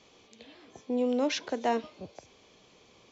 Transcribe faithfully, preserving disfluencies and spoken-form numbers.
немножко да